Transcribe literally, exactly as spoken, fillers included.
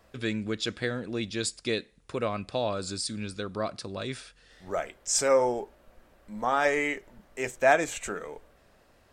living, which apparently just get put on pause as soon as they're brought to life. Right. So my if that is true,